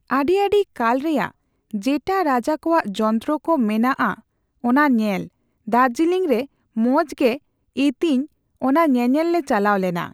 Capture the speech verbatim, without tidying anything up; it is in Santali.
ᱟᱹᱰᱤ ᱟᱹᱰᱤ ᱠᱟᱞ ᱨᱮᱭᱟᱜ ᱡᱮᱴᱟ ᱨᱟᱡᱟ ᱠᱚᱣᱟᱜ ᱡᱚᱱᱛᱨᱚ ᱠᱚ ᱢᱮᱱᱟᱜᱼᱟ ᱚᱱᱟ ᱧᱮᱞ᱾ ᱫᱟᱨᱡᱤᱞᱤᱝ ᱨᱮ ᱢᱚᱸᱡᱽ ᱜᱮ ᱤᱛᱤᱧ ᱚᱱᱟ ᱧᱮᱧᱮᱞ ᱞᱮ ᱪᱟᱞᱟᱣ ᱞᱮᱱᱟ᱾